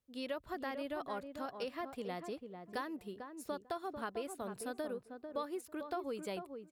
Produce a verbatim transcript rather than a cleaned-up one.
ଗିରଫଦାରୀର ଅର୍ଥ ଏହା ଥିଲା ଯେ ଗାନ୍ଧୀ ସ୍ୱତଃ ଭାବେ ସଂସଦରୁ ବହିଷ୍କୃତ ହୋଇଯାଇ